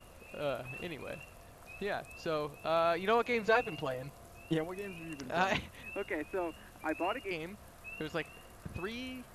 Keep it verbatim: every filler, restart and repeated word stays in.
Uh, anyway. Yeah, so, uh, you know what games I've been playing? Yeah, what games have you been playing? Uh, okay, so, I bought a game. It was like three...